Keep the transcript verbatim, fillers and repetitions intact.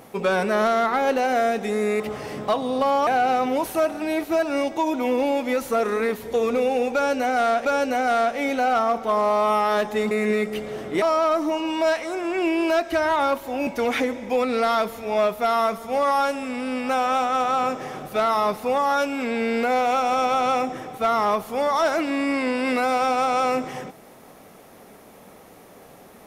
بنا على دينك الله يا مصرف القلوب صرف قلوبنا بنا إلى طاعتك اللهم إنك عفو تحب العفو فاعف عنا فاعف عنا فاعف عنا